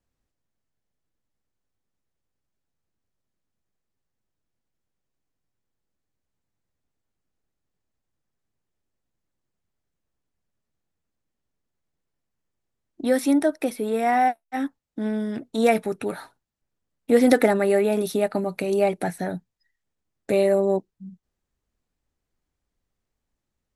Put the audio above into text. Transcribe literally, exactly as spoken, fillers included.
Yo siento que sería mm, ir al futuro. Yo siento que la mayoría elegiría como que ir al pasado, pero